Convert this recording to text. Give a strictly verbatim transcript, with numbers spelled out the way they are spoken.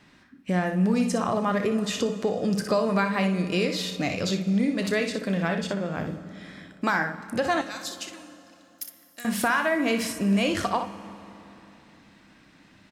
ja, de moeite allemaal erin moet stoppen om te komen waar hij nu is. Nee, als ik nu met Drake zou kunnen ruilen, zou ik wel ruilen. Maar we gaan een raadseltje doen. Een vader heeft negen appels.